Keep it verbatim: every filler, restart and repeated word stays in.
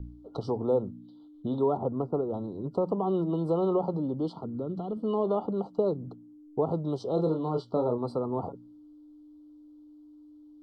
كشغلانه. يجي واحد مثلا، يعني انت طبعا من زمان الواحد اللي بيشحت ده انت عارف ان هو ده واحد محتاج، واحد مش قادر ان هو يشتغل مثلا، واحد